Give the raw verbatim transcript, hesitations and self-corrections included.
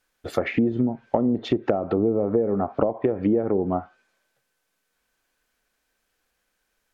Al fascismo ogni città doveva avere una propria via Roma.